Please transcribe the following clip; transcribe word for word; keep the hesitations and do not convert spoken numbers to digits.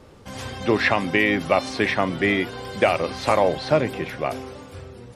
دوشنبه و سه شنبه در سراسر کشور.